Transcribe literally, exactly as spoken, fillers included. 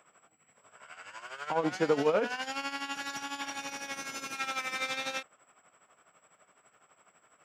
onto the wood.